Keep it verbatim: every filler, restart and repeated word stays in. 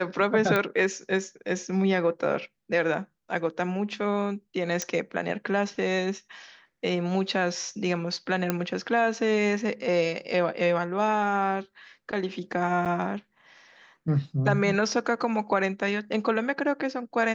El profesor es, es, es muy agotador, de verdad. Agota mucho, tienes que planear clases, eh, muchas, digamos, planear muchas clases, eh, eva- evaluar, calificar. También Ujú. nos toca como cuarenta y ocho, en Colombia creo que son